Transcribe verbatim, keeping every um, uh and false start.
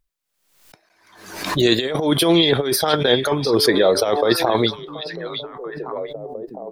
爺爺好鍾意去山頂甘道食油炸鬼炒麵